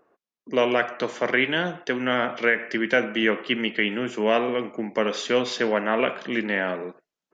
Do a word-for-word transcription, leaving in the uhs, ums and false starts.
La lactoferrina té una reactivitat bioquímica inusual en comparació al seu anàleg lineal.